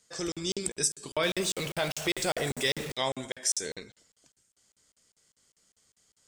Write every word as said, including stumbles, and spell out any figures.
Kolonien ist gräulich und kann später in gelbbraun wechseln.